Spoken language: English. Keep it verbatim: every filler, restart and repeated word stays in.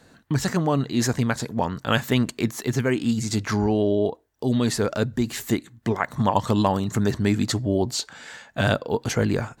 My second one is a thematic one, and I think it's it's a very easy to draw almost a, a big, thick black marker line from this movie towards uh, Australia.